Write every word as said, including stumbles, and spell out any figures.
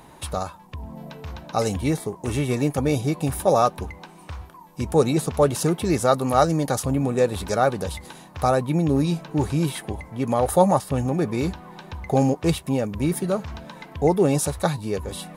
Tá? Além disso, o gergelim também é rico em folato e por isso pode ser utilizado na alimentação de mulheres grávidas para diminuir o risco de malformações no bebê, como espinha bífida ou doenças cardíacas.